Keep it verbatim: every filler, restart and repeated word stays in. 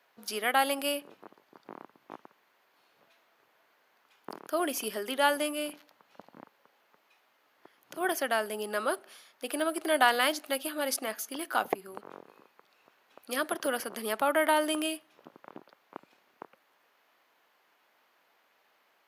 जीरा डालेंगे, थोड़ी सी हल्दी डाल देंगे, थोड़ा सा डाल देंगे नमक, लेकिन नमक इतना डालना है जितना कि हमारे स्नैक्स के लिए काफ़ी हो। यहाँ पर थोड़ा सा धनिया पाउडर डाल देंगे,